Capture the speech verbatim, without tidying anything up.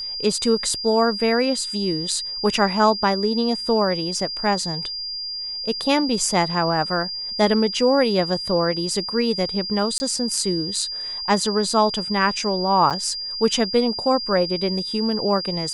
is to explore various views which are held by leading authorities at present. It can be said, however, that a majority of authorities agree that hypnosis ensues as a result of natural laws which have been incorporated in the human organism